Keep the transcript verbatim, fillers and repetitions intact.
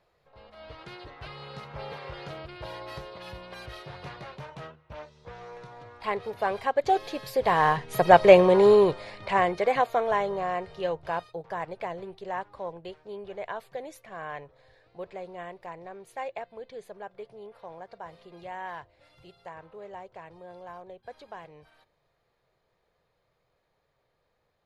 ท่านผู้ฟังข้าพเจ้าทิพย์สุดาสำหรับเพลงมื้อนี้ท่านจะได้รับฟังรายงานเกี่ยวกับโอกาสในการเล่นกีฬาของเด็กหญิงอยู่ในอัฟกานิสถานบทรายงานการนำใช้แอปมือถือสำหรับเด็กหญิงของรัฐบาลเคนยาติดตามด้วยรายการเมืองลาวในปัจจุบัน